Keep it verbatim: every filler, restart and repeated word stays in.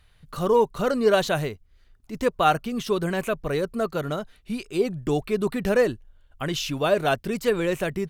खरोखर निराश आहे! तिथे पार्किंग शोधण्याचा प्रयत्न करणं ही एक डोकेदुखी ठरेल आणि शिवाय रात्रीच्या वेळेसाठी